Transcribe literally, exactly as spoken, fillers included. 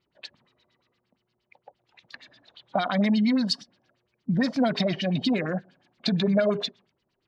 Uh, I'm going to use this notation here to denote